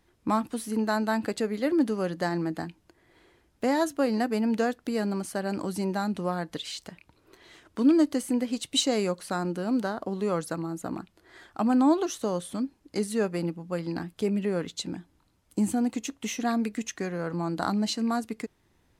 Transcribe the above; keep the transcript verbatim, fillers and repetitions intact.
Mahpus zindandan kaçabilir mi duvarı delmeden? Beyaz balina benim dört bir yanımı saran o zindan duvardır işte. Bunun ötesinde hiçbir şey yok sandığım da oluyor zaman zaman. Ama ne olursa olsun eziyor beni bu balina, kemiriyor içimi. İnsanı küçük düşüren bir güç görüyorum onda, anlaşılmaz bir